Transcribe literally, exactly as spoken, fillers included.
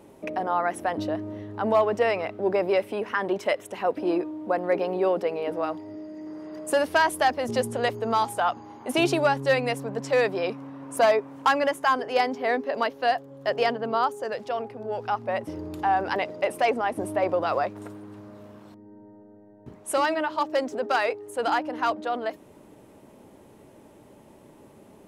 an R S venture, and while we're doing it, we'll give you a few handy tips to help you when rigging your dinghy as well. So the first step is just to lift the mast up. It's usually worth doing this with the two of you. So I'm going to stand at the end here and put my foot at the end of the mast so that John can walk up it, um, and it, it stays nice and stable that way. So I'm going to hop into the boat so that I can help John lift.